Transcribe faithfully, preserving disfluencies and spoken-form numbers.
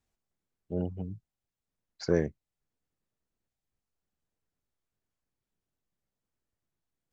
Uhum. Sei.